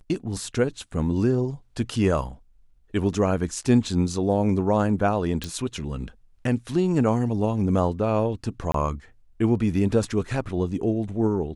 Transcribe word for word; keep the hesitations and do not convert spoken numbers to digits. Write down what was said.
It will stretch from Lille to Kiel. It will drive extensions along the Rhine Valley into Switzerland, and fling an arm along the Moldau to Prague. It will be the industrial capital of the Old World.